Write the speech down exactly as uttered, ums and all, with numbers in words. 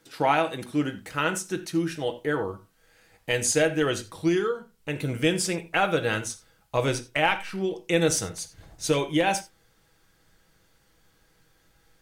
trial included constitutional error and said there is clear and convincing evidence of his actual innocence. So yes,